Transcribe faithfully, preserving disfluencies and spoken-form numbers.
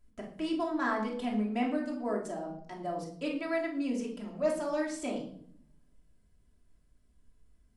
The feeble-minded can remember the words of, and those ignorant of music can whistle or sing.